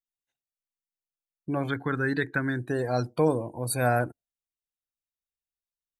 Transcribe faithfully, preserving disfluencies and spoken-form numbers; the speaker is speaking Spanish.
nos recuerda directamente al todo, o sea,